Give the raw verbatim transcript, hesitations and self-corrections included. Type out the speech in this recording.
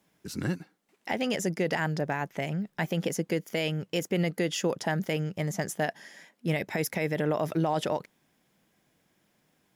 isn't it? I think it's a good and a bad thing. I think it's a good thing. It's been a good short-term thing in the sense that, you know, post-COVID, a lot of large